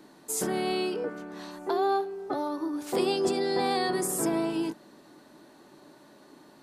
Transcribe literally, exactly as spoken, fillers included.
Sleep, oh, oh, things you never say.